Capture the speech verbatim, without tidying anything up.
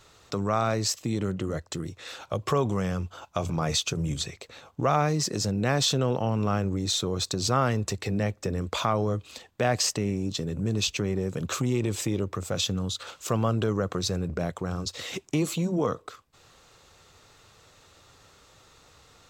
the Rise Theater Directory, a program of Maestro Music. Rise is a national online resource designed to connect and empower backstage and administrative and creative theater professionals from underrepresented backgrounds. If you work